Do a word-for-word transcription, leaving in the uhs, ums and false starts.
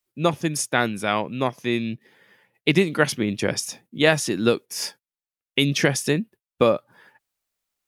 nothing stands out. Nothing. It didn't grasp my interest. Yes, it looked interesting, but